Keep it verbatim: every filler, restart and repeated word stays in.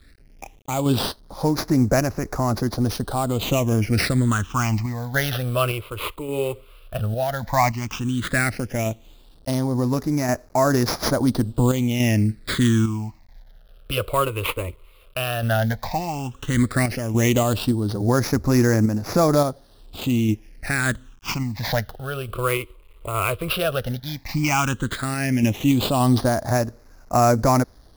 I was hosting benefit concerts in the Chicago suburbs with some of my friends. We were raising money for school and water projects in East Africa, and we were looking at artists that we could bring in to be a part of this thing. And uh, Nicole came across our radar. She was a worship leader in Minnesota. She had some just like really great, uh, I think she had like an E P out at the time and a few songs that had uh, gone